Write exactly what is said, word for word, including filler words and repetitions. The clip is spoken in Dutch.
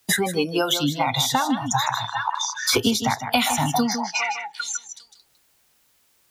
vriendin Josie naar de sauna te gaan. Ze is daar echt aan toe.